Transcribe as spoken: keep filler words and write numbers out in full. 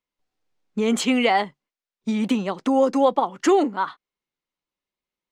年轻人，一定要多多保重啊！